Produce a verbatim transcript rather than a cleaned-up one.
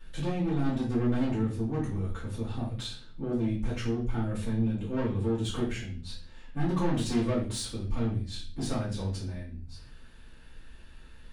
Today we landed the remainder of the woodwork of the hut, all the petrol, paraffin and oil of all descriptions, and the quantity of oats for the ponies, besides odds and ends.